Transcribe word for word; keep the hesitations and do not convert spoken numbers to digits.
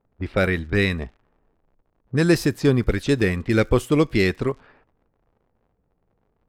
di fare il bene. Nelle sezioni precedenti l'Apostolo Pietro